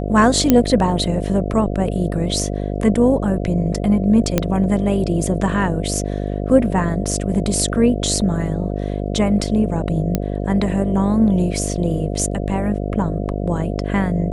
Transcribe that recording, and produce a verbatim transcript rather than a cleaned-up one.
While she looked about her for the proper egress, the door opened and admitted one of the ladies of the house, who advanced with a discreet smile, gently rubbing under her long loose sleeves a pair of plump white hands.